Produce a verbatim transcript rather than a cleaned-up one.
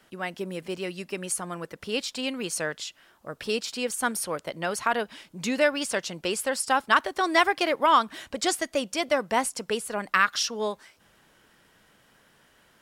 You want to give me a video, you give me someone with a P H D in research or a P H D of some sort that knows how to do their research and base their stuff. Not that they'll never get it wrong, but just that they did their best to base it on actual